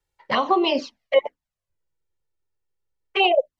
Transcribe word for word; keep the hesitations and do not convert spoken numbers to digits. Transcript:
然后后面是对